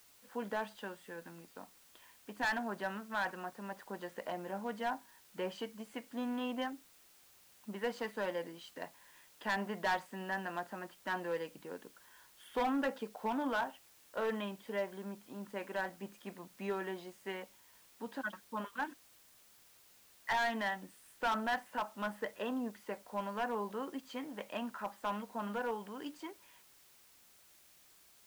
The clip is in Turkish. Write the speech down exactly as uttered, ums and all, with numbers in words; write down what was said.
full ders çalışıyordum Gizo. Bir tane hocamız vardı, matematik hocası Emre Hoca. Dehşet disiplinliydi. Bize şey söyledi işte. Kendi dersinden de matematikten de öyle gidiyorduk. Sondaki konular, örneğin türev, limit, integral, bitki biyolojisi, bu tarz konular, aynen standart sapması en yüksek konular olduğu için ve en kapsamlı konular olduğu için